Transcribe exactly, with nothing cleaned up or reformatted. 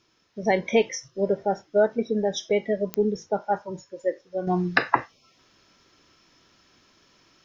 Sein Text wurde fast wörtlich in das spätere Bundesverfassungsgesetz übernommen.